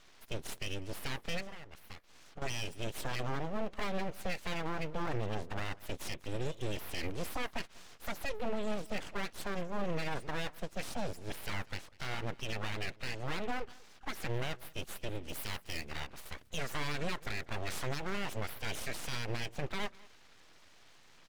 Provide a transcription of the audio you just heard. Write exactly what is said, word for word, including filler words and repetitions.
Ведь впереди сотая градуса. Уездить своего региона цифровой номер двадцать четыре и семь десятых. В соседнем уезде Хвачой номер двадцать шесть десятых, а на перевале Таджвандон восемнадцать и четыре десятых градуса. Из-за ветра и повышенной влажности ощущаемая температура